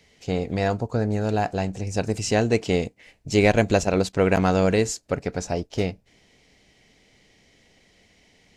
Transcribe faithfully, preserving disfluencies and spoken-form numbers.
que me da un poco de miedo la, la inteligencia artificial de que llegue a reemplazar a los programadores, porque pues hay que